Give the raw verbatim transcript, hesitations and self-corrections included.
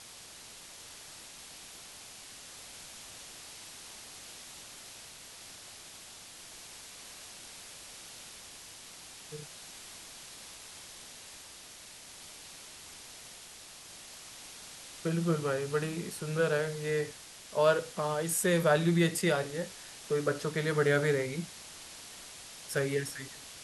बिल्कुल भाई, बड़ी सुंदर है ये। और हाँ, इससे वैल्यू भी अच्छी आ रही है, तो ये बच्चों के लिए बढ़िया भी रहेगी। सही है, सही है।